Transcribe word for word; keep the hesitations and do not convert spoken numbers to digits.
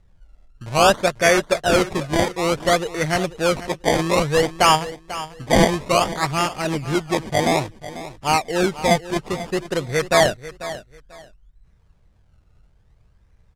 भ सकैत अछि जे ओ सब एहन पोस्ट कयने होताह जाहि सँ अहाँ अनभिज्ञ छलहुँ आ ओहि सँ किछु सूत्र भेटल।